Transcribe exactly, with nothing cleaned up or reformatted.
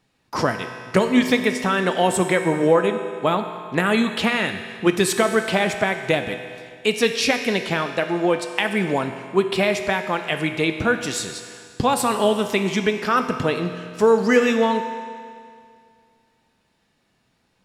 credit. Don't you think it's time to also get rewarded? Well, now you can with Discover Cashback Debit. It's a checking account that rewards everyone with cash back on everyday purchases, plus on all the things you've been contemplating for a really long